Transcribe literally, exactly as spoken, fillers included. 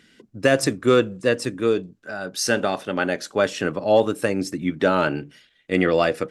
That's a good, that's a good uh, send off to my next question. Of all the things that you've done in your life up